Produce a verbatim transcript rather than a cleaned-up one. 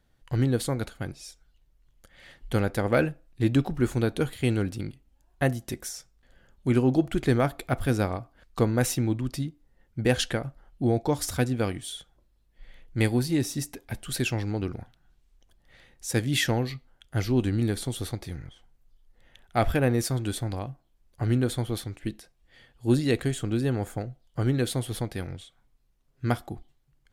en mille neuf cent quatre-vingt-dix. Dans l'intervalle, les deux couples fondateurs créent une holding, Inditex, où ils regroupent toutes les marques après Zara, comme Massimo Dutti, Bershka ou encore Stradivarius. Mais Rossi assiste à tous ces changements de loin. Sa vie change un jour de mille neuf cent soixante et onze. Après la naissance de Sandra, en mille neuf cent soixante-huit, Rossi accueille son deuxième enfant en mille neuf cent soixante et onze, Marco.